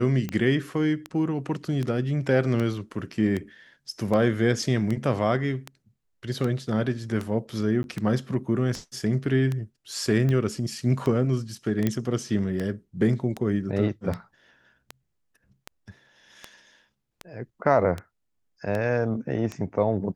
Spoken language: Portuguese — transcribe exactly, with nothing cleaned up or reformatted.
Eu migrei foi por oportunidade interna mesmo, porque se tu vai ver assim, é muita vaga e principalmente na área de DevOps aí, o que mais procuram é sempre sênior, assim, cinco anos de experiência para cima, e é bem concorrido Eita. também. É, cara, é, é isso então. Vou